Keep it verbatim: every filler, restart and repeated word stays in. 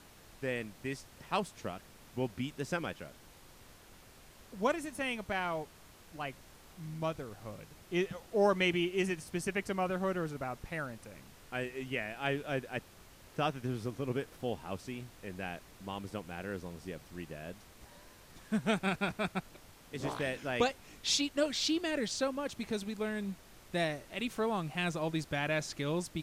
then this house truck will beat the semi-truck. What is it saying about, like, motherhood? It, or maybe is it specific to motherhood, or is it about parenting? I Yeah, I, I, I thought that this was a little bit Full Housey in that moms don't matter as long as you have three dads. It's just that, like... But she, no, she matters so much because we learn that Eddie Furlong has all these badass skills be-